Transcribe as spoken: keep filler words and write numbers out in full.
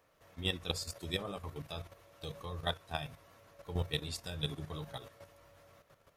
Mientras estudiaba en la facultad, tocó ragtime como pianista en el grupo local.